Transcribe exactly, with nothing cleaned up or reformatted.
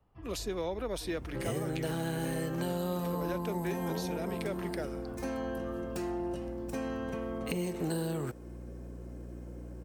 La seva obra va ser aplicada a treballar també en ceràmica aplicada.